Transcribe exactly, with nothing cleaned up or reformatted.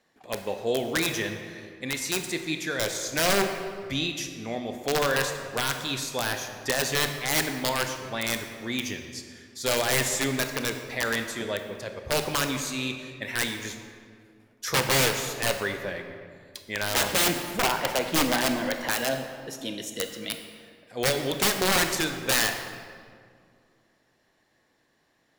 of the whole region, and it seems to feature a snow, beach, normal forest, rocky slash desert, and marshland regions. So I assume that's going to pair into like what type of Pokemon you see and how you just traverse everything, you know? If I can't ride on my Rattata, this game is dead to me. Well, we'll get more into that